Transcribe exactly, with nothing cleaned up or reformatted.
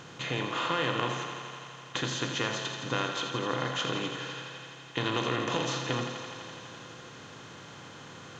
came high enough to suggest that we were actually in another impulse. In